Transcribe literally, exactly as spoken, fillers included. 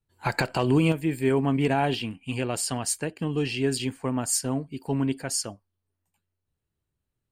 A Catalunha viveu uma miragem em relação às tecnologias de informação e comunicação.